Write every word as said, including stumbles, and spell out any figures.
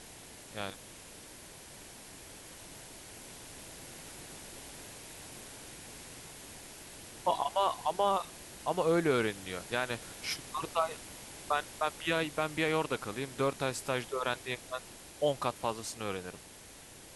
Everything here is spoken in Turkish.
Yani ama ama ama ama öyle öğreniliyor. Yani şu dört ay ben ben bir ay ben bir ay orada kalayım. Dört ay stajda öğrendiğimden on kat fazlasını öğrenirim.